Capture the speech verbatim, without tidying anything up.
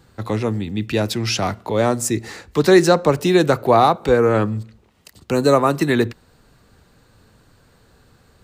La cosa mi, mi piace un sacco, e anzi potrei già partire da qua per, per andare avanti nelle